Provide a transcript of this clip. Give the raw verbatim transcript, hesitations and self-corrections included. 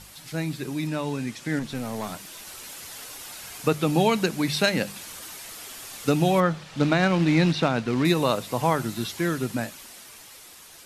things that we know and experience in our lives. But the more that we say it, the more the man on the inside, the real us, the heart, or the spirit of man,